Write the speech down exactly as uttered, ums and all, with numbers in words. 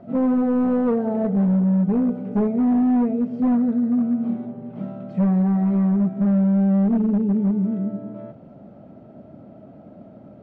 Forward in this generation, triumphantly.